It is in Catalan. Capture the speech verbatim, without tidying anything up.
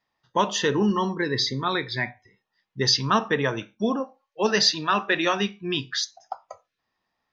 Pot ser un nombre decimal exacte, decimal periòdic pur o decimal periòdic mixt.